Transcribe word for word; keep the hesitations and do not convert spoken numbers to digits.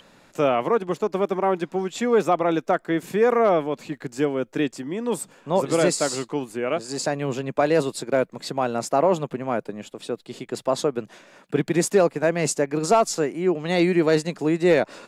Вроде бы что-то в этом раунде получилось. Забрали Така и Фера. Вот Хика делает третий минус. Но забирает здесь, также Колдзера. Здесь они уже не полезут, сыграют максимально осторожно. Понимают они, что все-таки Хика способен при перестрелке на месте огрызаться. И у меня, Юрий, возникла идея.